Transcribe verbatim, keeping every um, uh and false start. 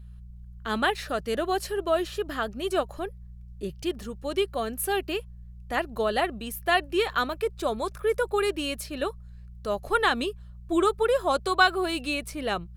আমার সতেরো বছর বয়সী ভাগ্নি যখন একটি ধ্রুপদী কন্সার্টে তার গলার বিস্তার দিয়ে আমাকে চমৎকৃত করে দিয়েছিল তখন আমি পুরোপুরি হতবাক হয়ে গিয়েছিলাম।